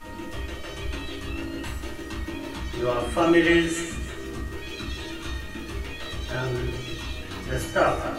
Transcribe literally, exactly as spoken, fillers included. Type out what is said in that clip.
your families and the staff.